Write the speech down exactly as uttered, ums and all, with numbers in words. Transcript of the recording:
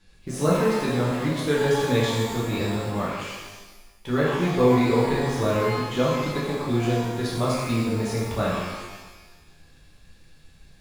His letters did not reach their destination till the end of March. Directly Bodhi opened his letter, he jumped to the conclusion that this must be the missing planet.